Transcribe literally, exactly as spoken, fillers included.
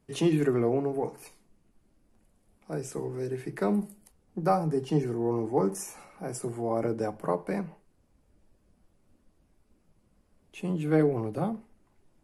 cinci virgulă unu volți. Hai să o verificăm. Da, de cinci virgulă unu volți. Hai să vă arăt de aproape. cinci V unu, da?